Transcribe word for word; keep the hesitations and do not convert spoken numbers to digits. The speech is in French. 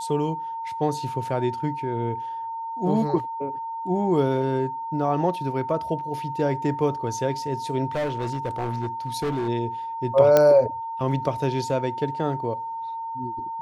solo, je pense qu'il faut faire des trucs euh, où, Mhm. euh, où euh, normalement tu devrais pas trop profiter avec tes potes, quoi. C'est vrai que c'est être sur une plage, vas-y, t'as pas envie d'être tout seul et, et de partager, Ouais. t'as envie de partager ça avec quelqu'un, quoi.